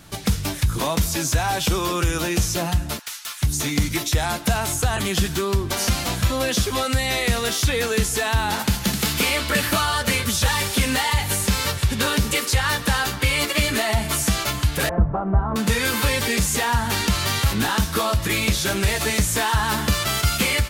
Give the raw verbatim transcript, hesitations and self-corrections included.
Хлопці зажурилися, всі дівчата самі ж ідуть, лиш вони лишилися. І приходить вже кінець, йдуть дівчата під вінець. Треба нам дивитися, на котрій женитися. І